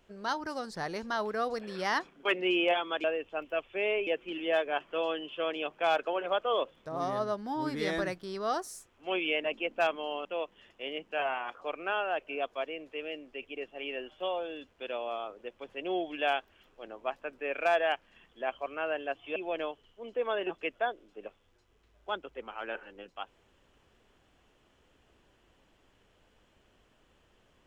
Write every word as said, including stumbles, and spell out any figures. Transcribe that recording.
Mauro González. Mauro, buen día. Buen día, María de Santa Fe y a Silvia, Gastón, Johnny, Oscar. ¿Cómo les va a todos? Todo muy bien, muy bien. bien por aquí. ¿Y vos? Muy bien, aquí estamos en esta jornada que aparentemente quiere salir el sol, pero uh, después se nubla. Bueno, bastante rara la jornada en la ciudad. Y bueno, un tema de los que tan... de los ¿Cuántos temas hablaron en el P A S?